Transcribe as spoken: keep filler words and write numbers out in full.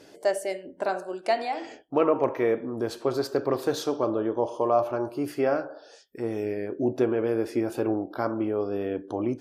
¿Estás en Transvulcania? Bueno, porque después de este proceso, cuando yo cojo la franquicia, eh, U T M B decide hacer un cambio de política